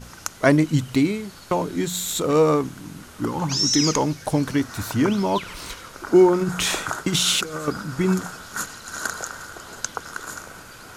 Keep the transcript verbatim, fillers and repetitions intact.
eine Idee da ist, äh, ja, die man dann konkretisieren mag. Und ich äh, bin